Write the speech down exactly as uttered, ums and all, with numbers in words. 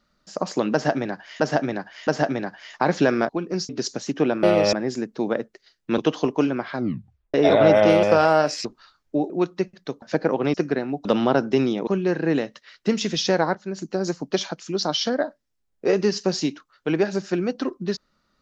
اصلا بزهق منها بزهق منها بزهق منها عارف لما كل انس ديسباسيتو لما نزلت وبقت ما تدخل كل محل ايه اغنيه ديسباسيتو والتيك توك، فاكر اغنيه انستجرام دمرت الدنيا وكل الريلات، تمشي في الشارع عارف الناس اللي بتعزف وبتشحت فلوس على الشارع ديسباسيتو، واللي بيحذف في المترو